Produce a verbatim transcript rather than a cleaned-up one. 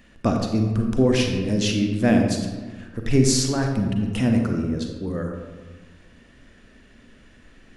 But in proportion as she advanced, her pace slackened mechanically, as it were.